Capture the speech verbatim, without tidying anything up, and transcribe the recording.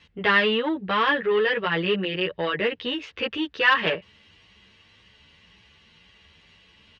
डाईऊ बाल रोलर वाले मेरे ऑर्डर की स्थिति क्या है?